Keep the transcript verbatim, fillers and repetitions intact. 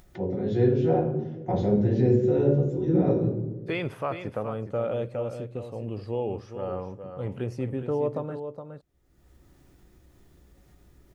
Para o estrangeiro já, pá, já não tens essa facilidade. Sim, de facto, Sim, e também está aquela situação dos voos. Em princípio, estou também.